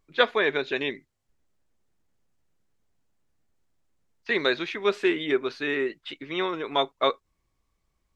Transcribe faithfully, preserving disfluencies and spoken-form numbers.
Já foi em evento de anime? Sim, mas os que você ia, você ti- vinha uma.